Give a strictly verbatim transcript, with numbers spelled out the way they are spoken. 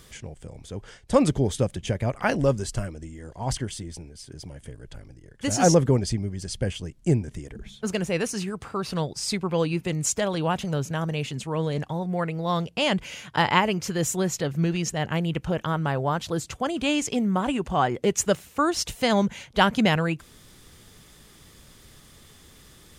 film. So tons of cool stuff to check out. I love this time of the year. Oscar season is, is my favorite time of the year. This I, is, I love going to see movies, especially in the theaters. I was going to say, this is your personal Super Bowl. You've been steadily watching those nominations roll in all morning long, and uh, adding to this list of movies that I need to put on my watch list, twenty days in Mariupol. It's the first film documentary